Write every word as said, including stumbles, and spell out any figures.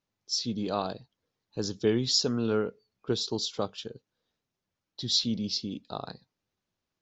C d I, has a very similar crystal structure to C d C I.